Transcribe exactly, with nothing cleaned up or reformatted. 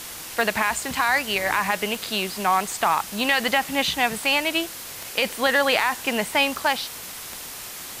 For the past entire year, I have been accused nonstop. You know the definition of insanity? It's literally asking the same question